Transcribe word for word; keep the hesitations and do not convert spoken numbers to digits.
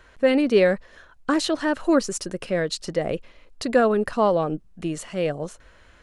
Fanny dear, I shall have horses to the carriage to-day, to go and call on these Hales.